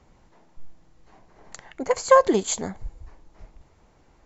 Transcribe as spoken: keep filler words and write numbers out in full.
да все отлично